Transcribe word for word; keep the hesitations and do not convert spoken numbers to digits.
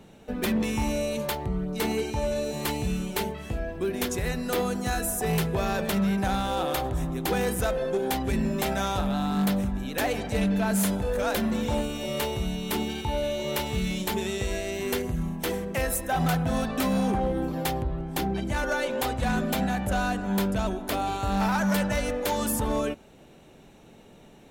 baby yeah buli kyenonya segwa birina yekweza bukwe nina iraije kasukani yeah. Esta madudu anyara imoja mina tano tauka arede ibuso